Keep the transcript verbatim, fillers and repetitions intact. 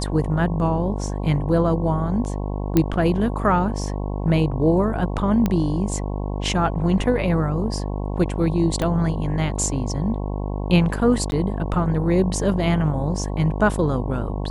sports with mud balls and willow wands. We played lacrosse, made war upon bees, shot winter arrows, which were used only in that season, and coasted upon the ribs of animals and buffalo robes.